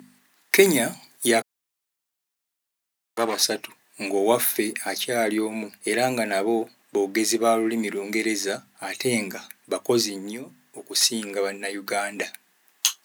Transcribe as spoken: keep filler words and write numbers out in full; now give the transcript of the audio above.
Kenya ya basatu ng'owaffe akyali omu era nga nabo boogezi ba lulimi Lungereza ate nga bakozi nnyo okusinga Bannayuganda.